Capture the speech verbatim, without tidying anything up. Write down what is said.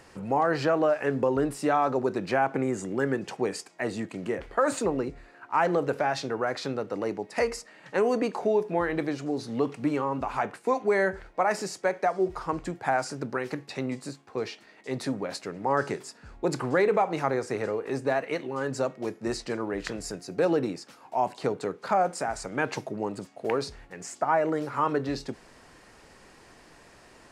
Margiela and Balenciaga with the Japanese lemon twist as you can get. Personally, I love the fashion direction that the label takes, and it would be cool if more individuals looked beyond the hyped footwear, but I suspect that will come to pass as the brand continues its push into Western markets. What's great about Miharu Yasuhiro is that it lines up with this generation's sensibilities. Off-kilter cuts, asymmetrical ones of course, and styling homages to